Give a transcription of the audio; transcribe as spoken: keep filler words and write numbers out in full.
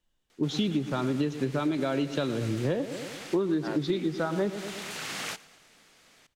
उसी दिशा में, जिस दिशा में गाड़ी चल रही है, उस उसी दिशा में